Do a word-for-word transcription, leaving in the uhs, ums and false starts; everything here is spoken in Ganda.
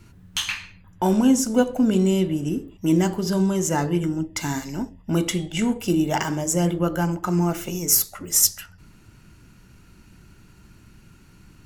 Omwezi gwa kumi n'ebiri ng'ennaku z'omwezi abiri mu ttaano mwe tujjuukirira amazaalibwa ga Mukama waffe Yesu Kristo.